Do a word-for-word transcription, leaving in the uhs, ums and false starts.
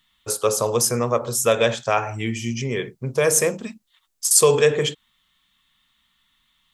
situação, você não vai precisar gastar rios de dinheiro. Então é sempre sobre a questão